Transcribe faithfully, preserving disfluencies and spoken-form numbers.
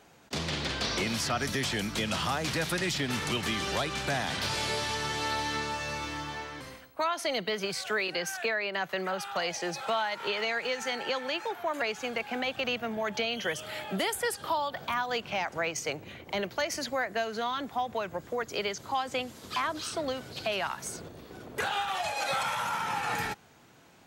Inside Edition in high definition will be right back. Crossing a busy street is scary enough in most places, but there is an illegal form of racing that can make it even more dangerous. This is called alley cat racing, and in places where it goes on, Paul Boyd reports it is causing absolute chaos.